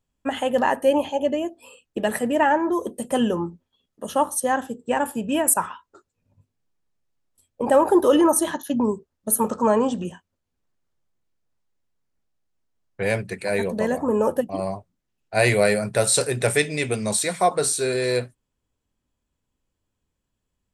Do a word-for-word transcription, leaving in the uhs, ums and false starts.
اهم حاجه بقى، تاني حاجه ديت، يبقى الخبير عنده التكلم، يبقى شخص يعرف يعرف يبيع صح. انت ممكن تقولي نصيحه تفيدني بس ما تقنعنيش بيها. فهمتك، ايوه خدت بالك من طبعا. النقطه دي؟ اه، ايوه ايوه، انت انت فدني بالنصيحه بس.